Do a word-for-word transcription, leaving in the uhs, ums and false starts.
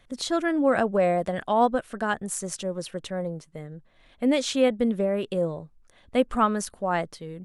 The children were aware that an all-but-forgotten sister was returning to them, and that she had been very ill. They promised quietude.